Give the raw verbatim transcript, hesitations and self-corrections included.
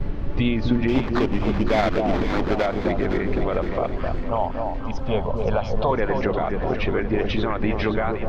Ti suggerisco di complicarlo, di complicarlo che, che vado a fare. No, no, ti spiego, è la storia del giocattolo, cioè per dire ci sono dei giocattoli